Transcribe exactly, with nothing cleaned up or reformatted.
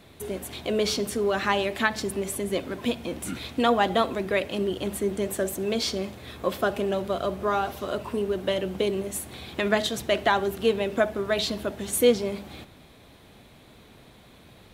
Admission to a higher consciousness isn't repentance. No, I don't regret any incidents of submission or fucking over abroad for a queen with better business. In retrospect, I was given preparation for precision.